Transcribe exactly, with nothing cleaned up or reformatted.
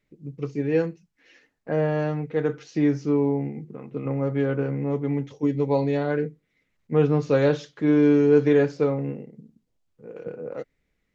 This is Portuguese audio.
do presidente, um, que era preciso, pronto, não haver, não haver muito ruído no balneário, mas não sei, acho que a direção uh,